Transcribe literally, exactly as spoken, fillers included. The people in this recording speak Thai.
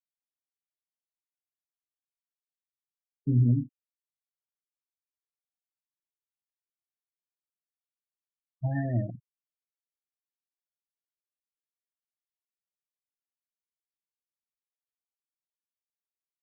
อือฮึใช่